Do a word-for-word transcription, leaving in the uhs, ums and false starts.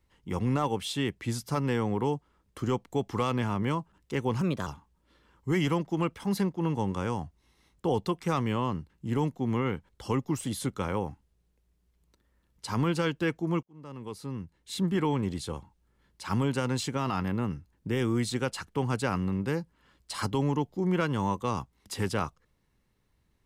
영락없이 비슷한 내용으로 두렵고 불안해하며 깨곤 합니다. 왜 이런 꿈을 평생 꾸는 건가요? 또 어떻게 하면 이런 꿈을 덜 꿀 수 있을까요? 잠을 잘 때 꿈을 꾼다는 것은 신비로운 일이죠. 잠을 자는 시간 안에는 내 의지가 작동하지 않는데 자동으로 꿈이란 영화가 제작,